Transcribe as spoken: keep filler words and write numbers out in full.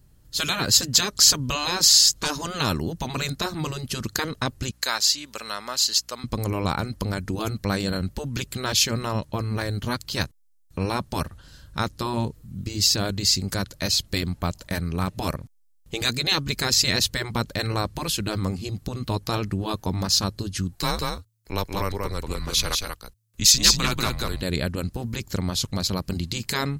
Saudara, sejak sebelas tahun lalu, pemerintah meluncurkan aplikasi bernama Sistem Pengelolaan Pengaduan Pelayanan Publik Nasional Online Rakyat, Lapor, atau bisa disingkat S P empat N Lapor. Hingga kini aplikasi S P empat N Lapor sudah menghimpun total dua koma satu juta laporan pengaduan masyarakat. Isinya beragam, dari aduan publik termasuk masalah pendidikan,